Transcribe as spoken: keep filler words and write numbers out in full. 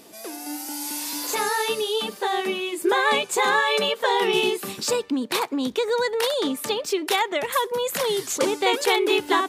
Tiny furries, my tiny furries. Shake me, pet me, giggle with me. Stay together, hug me sweet. With their trendy flop